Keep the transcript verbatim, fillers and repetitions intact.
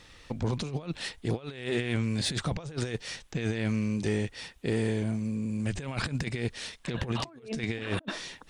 Vosotros igual igual eh, sois capaces de, de, de, de eh, meter más gente que, que el político este que